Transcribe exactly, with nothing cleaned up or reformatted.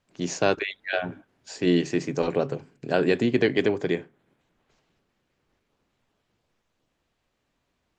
Quizá tenga... Sí, sí, sí, todo el rato. ¿Y a y a ti qué te, qué te gustaría?